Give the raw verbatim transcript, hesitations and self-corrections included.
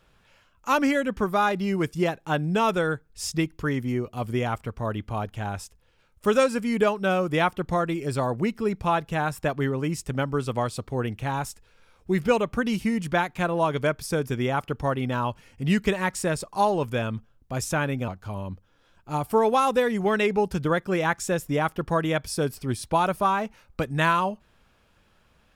I'm here to provide you with yet another sneak preview of the After Party podcast. For those of you who don't know, the After Party is our weekly podcast that we release to members of our supporting cast. We've built a pretty huge back catalog of episodes of the After Party now, and you can access all of them by signing up dot com. Uh, for a while there, you weren't able to directly access the After Party episodes through Spotify, but now